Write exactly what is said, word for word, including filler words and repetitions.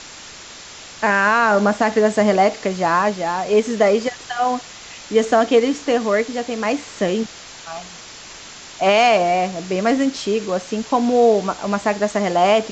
Ah, o Massacre da Serra Elétrica, já, já. Esses daí já são, já são aqueles terror que já tem mais sangue. É, é, é bem mais antigo, assim como o Ma- o Massacre da Serra Elétrica.